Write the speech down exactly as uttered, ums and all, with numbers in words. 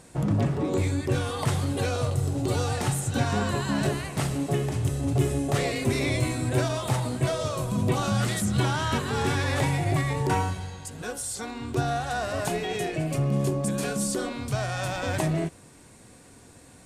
You don't know what it's like. Baby, you don't know what it's like to love somebody.